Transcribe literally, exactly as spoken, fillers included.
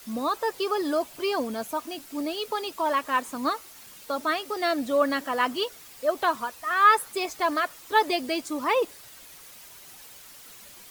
म त केवल लोकप्रिय हुन सक्ने कुनै पनि कलाकारसँग तपाईँको नाम जोड्नका लागि एउटा हतास चेष्टा मात्र देख्दैछु है।